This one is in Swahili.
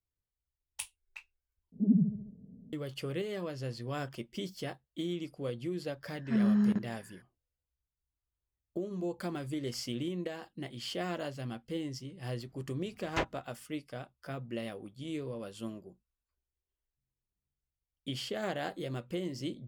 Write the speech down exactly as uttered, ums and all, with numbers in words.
Aliwachorea wazazi wake picha ili kuwajuza kadri ya wapendavyo. Umbo kama vile silinda na ishara za mapenzi hazikutumika hapa Afrika kabla ya ujio wa wazungu. Ishara ya mapenzi